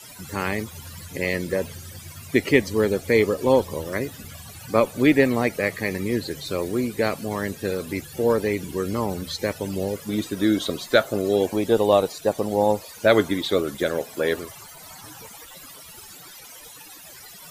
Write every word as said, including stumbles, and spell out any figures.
time, and uh, the kids were their favorite local, right? But we didn't like that kind of music, so we got more into, before they were known, Steppenwolf. We used to do some Steppenwolf. We did a lot of Steppenwolf. That would give you sort of the general flavor.